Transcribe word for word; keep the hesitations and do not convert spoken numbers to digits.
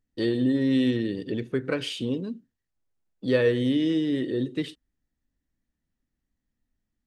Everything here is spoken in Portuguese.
Ele, ele foi para a China e aí ele testou